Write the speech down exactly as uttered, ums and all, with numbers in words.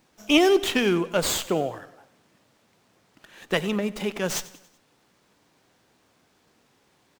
into a storm, that he may take us